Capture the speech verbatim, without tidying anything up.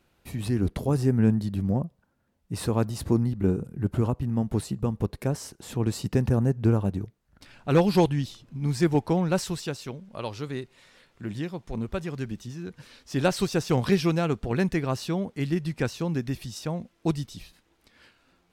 diffusé le troisième lundi du mois et sera disponible le plus rapidement possible en podcast sur le site internet de la radio. Alors aujourd'hui, nous évoquons l'association, alors je vais le lire pour ne pas dire de bêtises, c'est l'Association régionale pour l'intégration et l'éducation des déficients auditifs.